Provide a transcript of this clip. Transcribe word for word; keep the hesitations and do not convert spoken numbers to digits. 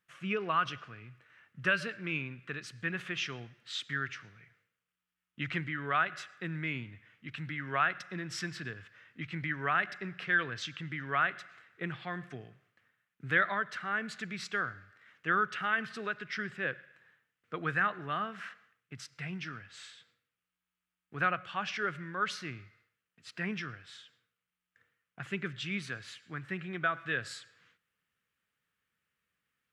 theologically doesn't mean that it's beneficial spiritually. You can be right and mean. You can be right and insensitive. You can be right and careless. You can be right and harmful. There are times to be stern. There are times to let the truth hit. But without love, it's dangerous. Without a posture of mercy, it's dangerous. I think of Jesus when thinking about this.